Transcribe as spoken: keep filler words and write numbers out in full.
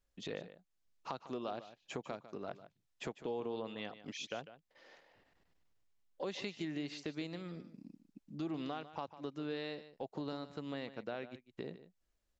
bence. Haklılar, çok haklılar. Çok doğru olanı yapmışlar. O şekilde işte benim durumlar patladı ve okuldan atılmaya kadar gitti.